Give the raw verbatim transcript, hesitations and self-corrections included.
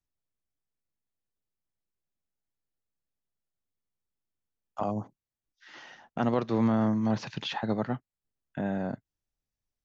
اه، انا برضو ما ما سافرتش حاجه بره. آه